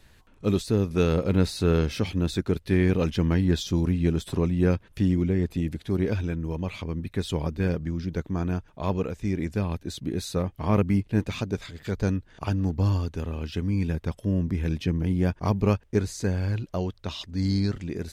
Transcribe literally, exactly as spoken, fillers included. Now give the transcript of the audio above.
الأستاذ أنس شحنة سكرتير الجمعية السورية الأسترالية في ولاية فيكتوريا، أهلا ومرحبا بك، سعداء بوجودك معنا عبر أثير إذاعة إس بي إس عربي. لنتحدث حقيقة عن مبادرة جميلة تقوم بها الجمعية عبر إرسال أو التحضير لإرسال